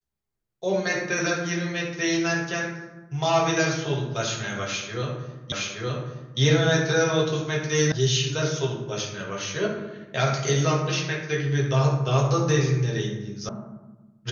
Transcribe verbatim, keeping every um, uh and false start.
on metreden yirmi metreye inerken maviler soluklaşmaya başlıyor. başlıyor. yirmi metreden otuz metreye yeşiller soluklaşmaya başlıyor. E artık elli altmış metre gibi daha, daha da derinlere indiğim zaman